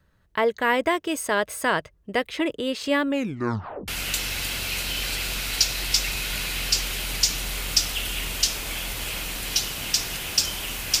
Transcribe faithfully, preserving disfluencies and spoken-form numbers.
al Qaeda के साथ साथ दक्षिण एशिया में